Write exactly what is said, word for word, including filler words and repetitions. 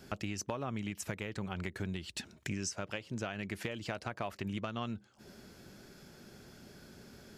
hat die Hisbollah-Miliz Vergeltung angekündigt. Dieses Verbrechen sei eine gefährliche Attacke auf den Libanon